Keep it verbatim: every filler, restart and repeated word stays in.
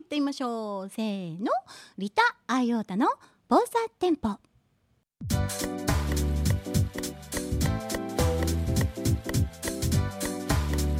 ってみましょう。せーの、リタ・アイオータの防災店舗。